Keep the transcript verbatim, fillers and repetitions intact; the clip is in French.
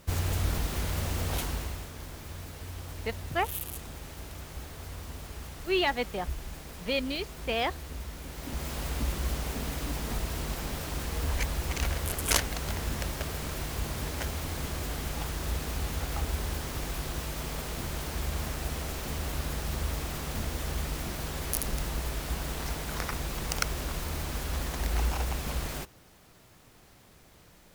C'est vrai? Oui, il y avait Terre. Vénus, Terre.